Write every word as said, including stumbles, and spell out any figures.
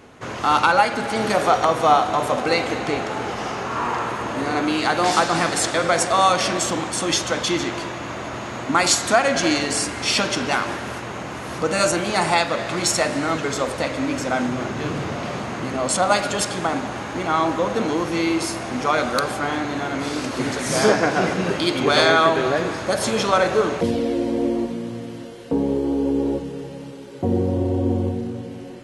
Uh, I like to think of a, of a, of a blanket paper. You know what I mean? I don't, I don't have, everybody's, oh, Sean is so, so strategic. My strategy is shut you down. But that doesn't mean I have a preset numbers of techniques that I'm gonna do. You know, so I like to just keep my, you know, go to the movies, enjoy a girlfriend, you know what I mean? Things like that. Eat well. That's usually what I do.